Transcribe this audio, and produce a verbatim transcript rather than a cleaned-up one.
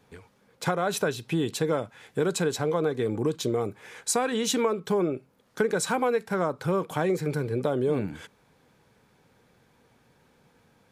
잘 아시다시피 제가 여러 차례 장관에게 물었지만 쌀이 이십만 톤 그러니까 사만 헥타가 더 과잉 생산된다면 음.